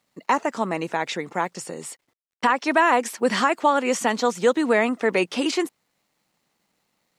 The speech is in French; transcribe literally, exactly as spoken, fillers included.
ethical manufacturing practices. Pack your bags with high-quality essentials you'll be wearing for vacations